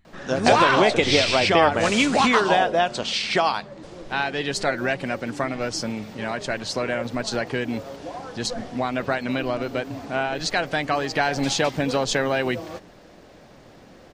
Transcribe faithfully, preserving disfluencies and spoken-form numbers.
That's wow. a wicked hit right shot. there, man. When you wow. hear that, that's a shot. Uh, they just started wrecking up in front of us, and you know I tried to slow down as much as I could, and just wound up right in the middle of it. But uh, I just got to thank all these guys in the Shell Pennzoil Chevrolet. We